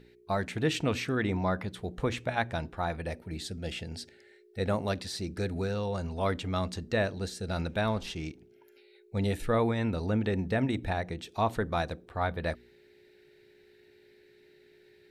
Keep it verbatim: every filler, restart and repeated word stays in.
Our traditional surety markets will push back on private equity submissions. They don't like to see goodwill and large amounts of debt listed on the balance sheet. When you throw in the limited indemnity package offered by the private equity